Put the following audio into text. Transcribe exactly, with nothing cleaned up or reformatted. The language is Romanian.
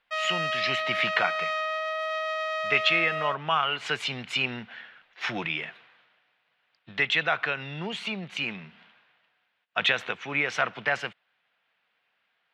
sunt justificate. De ce e normal să simțim furie? De ce dacă nu simțim această furie s-ar putea să